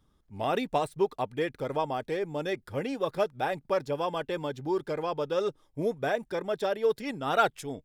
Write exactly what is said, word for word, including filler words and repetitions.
મારી passbook update કરવા માટે મને ઘણી વખત બેંક પર જવા માટે મજબૂર કરવા બદલ હું બેંક કર્મચારીઓથી નારાજ છું.